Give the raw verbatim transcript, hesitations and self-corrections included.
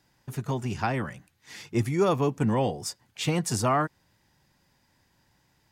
difficulty hiring. If you have open roles, chances are